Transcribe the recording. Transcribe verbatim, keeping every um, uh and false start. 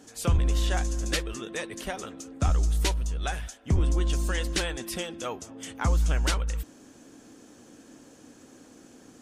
So many shots, the neighbor looked at the calendar, thought it was fourth of July. You was with your friends playing Nintendo, I was playing around with that